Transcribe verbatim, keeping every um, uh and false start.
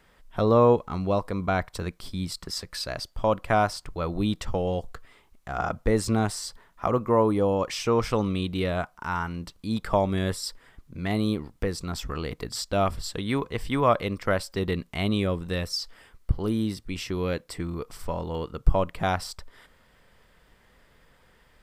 Hello and welcome back to the Keys to Success podcast, where we talk uh, business, how to grow your social media and e-commerce, many business related stuff. So you, if you are interested in any of this, please be sure to follow the podcast.